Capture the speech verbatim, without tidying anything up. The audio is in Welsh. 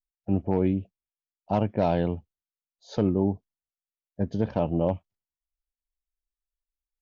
yn fwy ar gael sylw edrych arno